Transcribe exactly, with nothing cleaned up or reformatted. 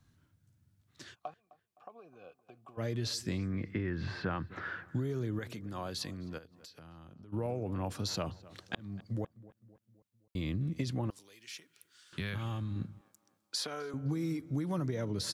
Probably the, the greatest thing is um, really recognising that uh, the role of an officer and what in is one of leadership. Yeah. Um, so we we want to be able to